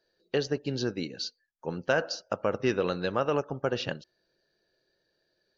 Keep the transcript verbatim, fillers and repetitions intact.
És de quinze dies, comptats a partir de l'endemà de la compareixença.